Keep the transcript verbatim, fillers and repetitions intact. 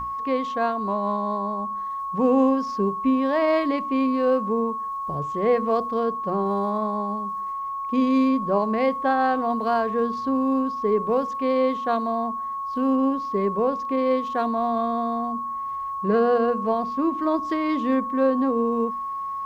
Qu'est charmant, vous soupirez les filles, vous passez votre temps, qui dormait à l'ombrage sous ces bosquets charmants, sous ces bosquets charmants. Le vent soufflant ses jupes nous